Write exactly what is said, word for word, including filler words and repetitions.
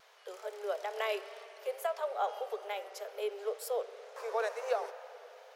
từ hơn nửa năm nay, khiến giao thông ở khu vực này trở nên lộn xộn. Khi có đèn tín hiệu,